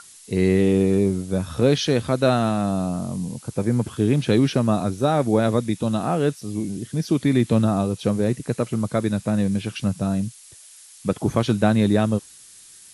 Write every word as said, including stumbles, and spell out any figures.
ואחרי שאחד הכתבים הבכירים שהיו שם עזב, הוא היה עבד בעיתון הארץ, אז הכניסו אותי לעיתון הארץ שם, והייתי כתב של מכבי נתניה במשך שנתיים, בתקופה של דניאל יאמר.